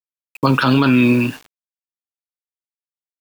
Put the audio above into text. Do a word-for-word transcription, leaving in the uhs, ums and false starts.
บางครั้งมัน